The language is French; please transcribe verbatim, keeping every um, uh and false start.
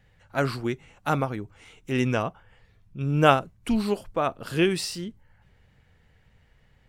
à jouer à Mario. Elena n'a toujours pas réussi